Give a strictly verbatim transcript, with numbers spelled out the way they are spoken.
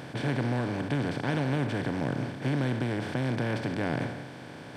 Jacob Martin would do this. I don't know Jacob Martin. He may be a fantastic guy.